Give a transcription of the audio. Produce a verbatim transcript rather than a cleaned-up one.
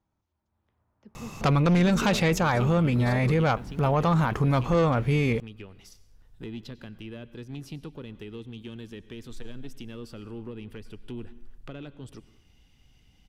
แต่มันก็มีเรื่องค่าใช้จ่ายเพิ่มอีกไงที่แบบเราก็ต้องหาทุนมาเพิ่มอ่ะพี่De dicha cantidad, tres mil ciento cuarenta y dos millones de pesos serán destinados al rubro de infraestructura para la construcción.